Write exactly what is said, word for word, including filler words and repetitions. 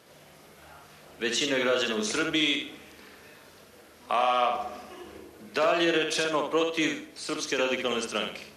većine građana u Srbiji, a dalje rečeno protiv Srpske radikalne stranke.